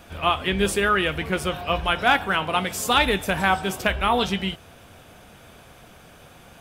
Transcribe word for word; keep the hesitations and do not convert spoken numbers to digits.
uh, in this area because of, of my background, but I'm excited to have this technology be